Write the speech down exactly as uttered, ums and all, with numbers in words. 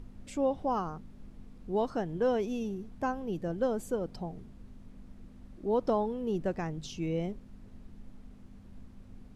说话，我很乐意当你的垃圾桶。我懂你的感觉。